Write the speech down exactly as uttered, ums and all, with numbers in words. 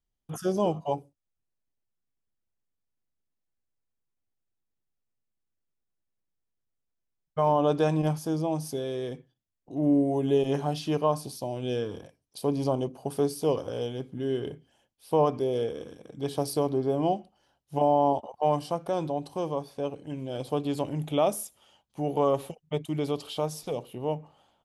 Cette saison ou pas? Dans la dernière saison, c'est où les Hashira, ce sont les, soi-disant les professeurs et les plus forts des, des chasseurs de démons, vont, vont- chacun d'entre eux va faire une, soi-disant une classe pour euh, former tous les autres chasseurs, tu vois.